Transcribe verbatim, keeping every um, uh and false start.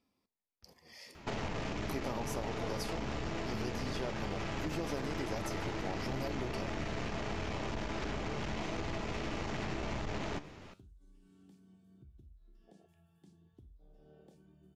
Préparant sa refondation, il rédigea pendant plusieurs années des articles pour un journal local.